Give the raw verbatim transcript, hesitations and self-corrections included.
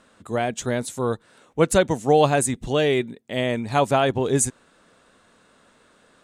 grad transfer. What type of role has he played, and how valuable is it?